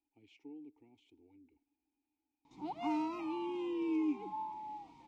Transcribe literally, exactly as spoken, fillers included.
I strolled across to the window.